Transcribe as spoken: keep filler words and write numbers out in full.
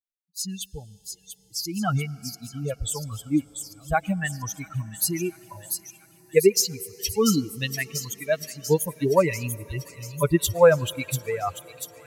tidspunkt senere hen i, i de her personers liv, der kan man måske komme til at, jeg vil ikke sige fortryde, men man kan måske i hvert fald sige, hvorfor gjorde jeg egentlig det? Og det tror jeg måske kan være